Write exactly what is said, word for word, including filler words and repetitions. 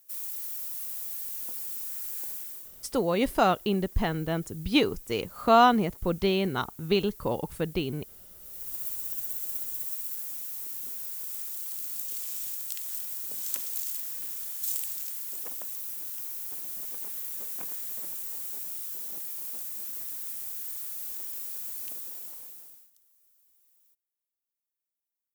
Står ju för independent beauty, skönhet på dina villkor och för din.